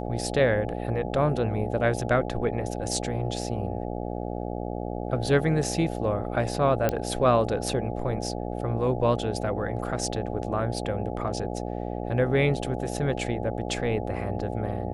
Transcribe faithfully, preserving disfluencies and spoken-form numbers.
We stared, and it dawned on me that I was about to witness a strange scene. Observing the seafloor, I saw that it swelled at certain points from low bulges that were encrusted with limestone deposits and arranged with a symmetry that betrayed the hand of man.